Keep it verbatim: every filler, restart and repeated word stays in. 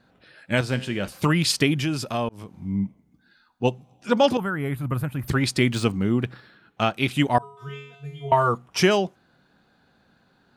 And that's essentially uh, three stages of, well, there are multiple variations, but essentially three stages of mood. Uh, if you are green, then you are chill.